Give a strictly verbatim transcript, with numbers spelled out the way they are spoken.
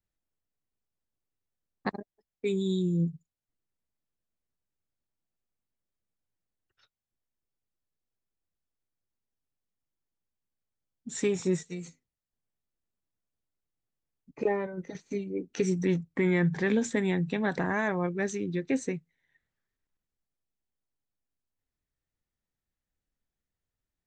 Sí, sí, sí, sí. Claro que sí, que si te- tenían tres los tenían que matar o algo así, yo qué sé.